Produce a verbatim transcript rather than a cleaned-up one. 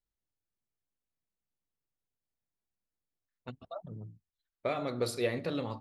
أنا فاهمك فاهمك، بس يعني انت اللي